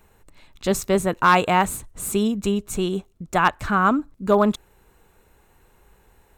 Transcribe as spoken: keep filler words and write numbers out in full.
Just visit I S C D T dot com. Go and